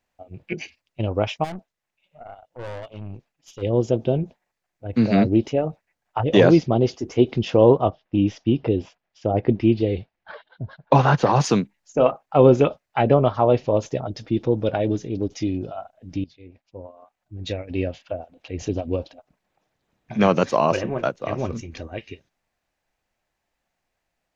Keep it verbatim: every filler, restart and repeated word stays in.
um, in a restaurant uh, or in sales I've done, like uh, Mm-hmm. retail, I Yes. always managed to take control of the speakers so I could D J. Oh, that's awesome. So I was, uh, I don't know how I forced it onto people, but I was able to uh, D J for a majority of uh, the places I've worked at. No, that's But awesome. everyone, That's everyone awesome. seemed to like it.